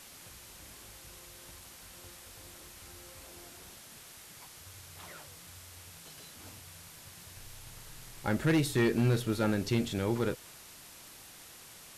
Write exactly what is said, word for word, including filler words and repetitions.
I'm pretty certain this was unintentional, but it